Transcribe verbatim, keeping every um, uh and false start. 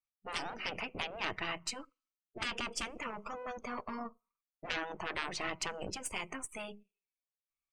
Bảo hành khách đến nhà ga trước, để kịp chuyến tàu không mang theo ô, đang thò đầu ra trong những chiếc xe taxi.